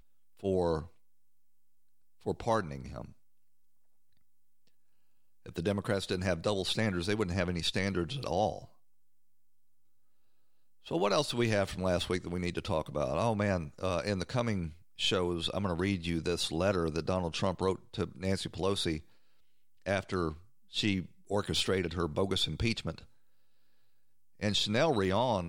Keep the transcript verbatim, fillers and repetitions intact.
for, for pardoning him. If the Democrats didn't have double standards, they wouldn't have any standards at all. So what else do we have from last week that we need to talk about? Oh, man, uh, in the coming shows, I'm going to read you this letter that Donald Trump wrote to Nancy Pelosi after she orchestrated her bogus impeachment. And Chanel Rion